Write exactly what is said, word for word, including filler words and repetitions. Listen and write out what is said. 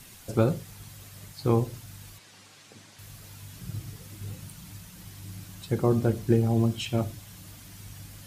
as well. So check out that play, how much uh,